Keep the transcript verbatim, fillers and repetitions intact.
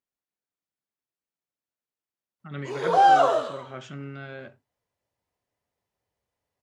أنا مش باحبه خالص بصراحة عشان